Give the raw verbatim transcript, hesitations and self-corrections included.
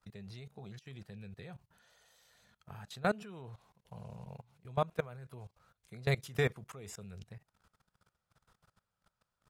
된 지 꼭 일주일이 됐는데요. 아, 지난주 어, 요맘때만 해도 굉장히 기대에 부풀어 있었는데